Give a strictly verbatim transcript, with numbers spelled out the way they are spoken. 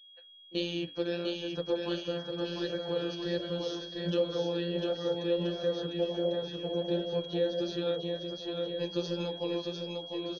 Y por el ambiente propuesto, no hay recuerdos que recuerdos yo acabo de llegar, acabo de llegar hace poco, hace poco tiempo aquí a esta ciudad, aquí a esta ciudad. Entonces no conoces, no conoces.